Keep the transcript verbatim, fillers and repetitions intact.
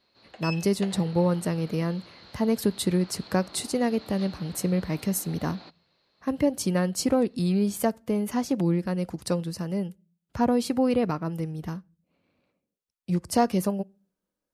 남재준 정보원장에 대한 탄핵소추를 즉각 추진하겠다는 방침을 밝혔습니다. 한편 지난 칠월 이일 시작된 사십오일간의 국정조사는 팔월 십오일에 마감됩니다. 육 차 개성